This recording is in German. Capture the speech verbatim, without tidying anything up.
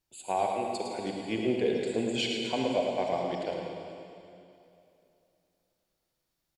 Verfahren zur Kalibrierung der intrinsischen Kameraparameter.